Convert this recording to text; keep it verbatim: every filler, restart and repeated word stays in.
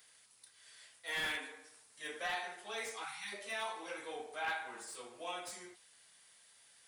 And get back in place. On head count, we're going to go backwards. So one, two,